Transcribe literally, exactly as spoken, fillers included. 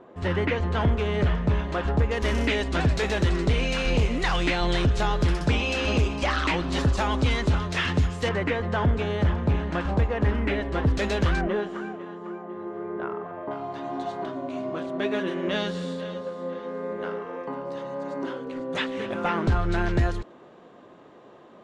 Said it just don't get much bigger than this, much bigger than this. No, y'all ain't talking big, y'all just talking. Said it just don't get much bigger than this, much bigger than this. No, it just don't get much bigger than this. No, it just don't get. If I don't know nothing else.